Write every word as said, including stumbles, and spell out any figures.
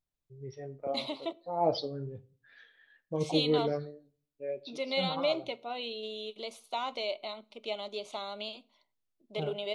mi sembra per caso, quindi manco Sì, no. quella è eccezionale. Generalmente poi l'estate è anche piena di esami Eh, dell'università